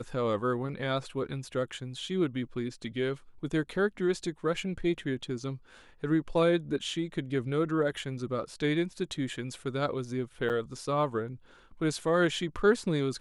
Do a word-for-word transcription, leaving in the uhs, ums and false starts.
However, when asked what instructions she would be pleased to give, with her characteristic Russian patriotism, had replied that she could give no directions about state institutions, for that was the affair of the sovereign. But as far as she personally was